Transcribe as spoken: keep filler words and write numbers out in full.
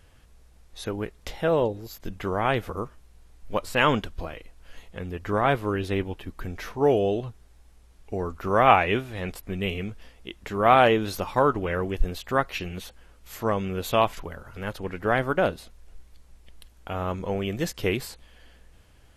So it tells the driver what sound to play, and the driver is able to control or drive, hence the name. It drives the hardware with instructions from the software, and that's what a driver does. Um, only in this case,